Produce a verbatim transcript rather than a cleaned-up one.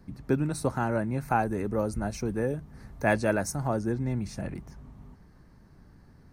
بدون سخنرانی فرد ابراز نشده در جلسه حاضر نمی‌شوید.